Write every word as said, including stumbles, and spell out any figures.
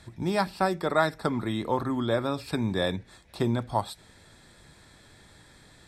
Ni allai gyrraedd Cymru o rywle fel Llundain cyn y post.